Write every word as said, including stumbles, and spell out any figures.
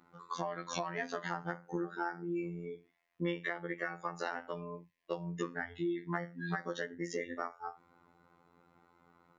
ขอขอเนี่ยสอบถามครับคุณลูกค้ามีมีการบริการความสะอาดตรงตรงจุดไหนที่ไม่ไม่เข้าใจเป็นพิเศษหรือเปล่าครับ